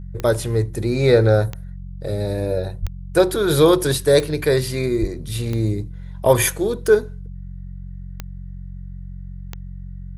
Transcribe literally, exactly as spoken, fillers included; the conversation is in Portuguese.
patimetria, né? É, tantas outras técnicas de, de ausculta.